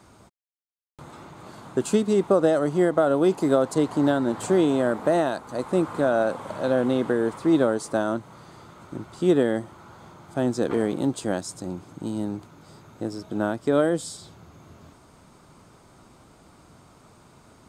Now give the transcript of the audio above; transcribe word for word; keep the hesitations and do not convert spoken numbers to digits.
The tree people that were here about a week ago taking down the tree are back. I think uh, at our neighbor three doors down. And Peter finds that very interesting. And he has his binoculars.